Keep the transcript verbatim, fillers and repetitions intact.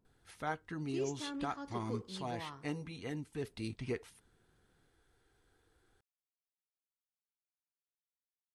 factor meals dot com slash N B N fifty to get